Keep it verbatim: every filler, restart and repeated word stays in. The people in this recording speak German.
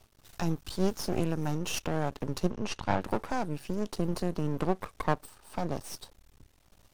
Ein Piezo-Element steuert im Tintenstrahldrucker, wie viel Tinte den Druckkopf verlässt.